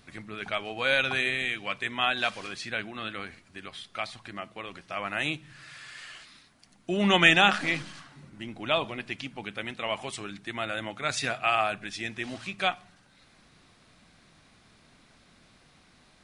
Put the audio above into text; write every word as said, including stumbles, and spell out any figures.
por ejemplo, de Cabo Verde, Guatemala, por decir algunos de los, de los casos que me acuerdo que estaban ahí. Un homenaje vinculado con este equipo que también trabajó sobre el tema de la democracia al presidente Mujica.